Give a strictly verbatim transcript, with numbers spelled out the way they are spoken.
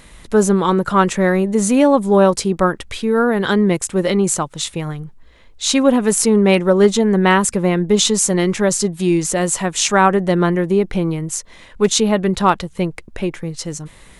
bosom, on the contrary, the zeal of loyalty burnt pure and unmixed with any selfish feeling. She would have as soon made religion the mask of ambitious and interested views as have shrouded them under the opinions which she had been taught to think patriotism.